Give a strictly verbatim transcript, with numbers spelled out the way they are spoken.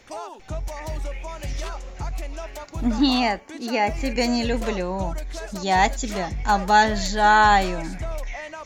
Нет, я тебя не люблю. Я тебя обожаю.